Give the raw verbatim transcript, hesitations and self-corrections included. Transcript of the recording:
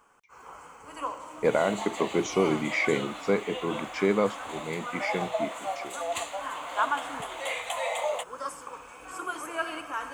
Era anche professore di scienze e produceva strumenti scientifici.